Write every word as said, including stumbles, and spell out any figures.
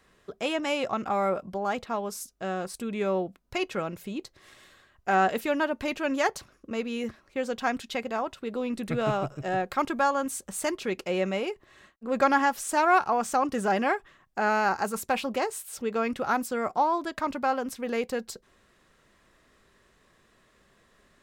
A M A on our Blighthouse uh, Studio Patreon feed. Uh, if you're not a patron yet, maybe here's a time to check it out. We're going to do a, a Counterbalance-centric A M A. We're going to have Sarah, our sound designer, uh, as a special guest. We're going to answer all the Counterbalance-related